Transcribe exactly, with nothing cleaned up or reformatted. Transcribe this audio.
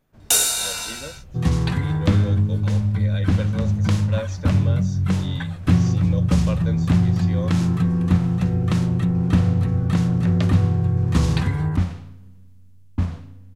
y luego como que hay personas que se enfrascan más y si no comparten su visión,